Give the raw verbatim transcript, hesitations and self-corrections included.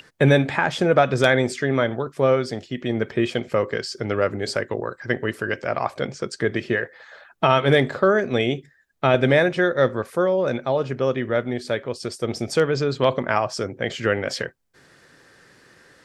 And then passionate about designing streamlined workflows and keeping the patient focus in the revenue cycle work. I think we forget that often, so it's good to hear. Um, and then currently, uh, the manager of referral and eligibility revenue cycle systems and services. Welcome, Allison. Thanks for joining us here.